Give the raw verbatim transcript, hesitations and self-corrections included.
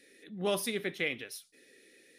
We'll see if it changes.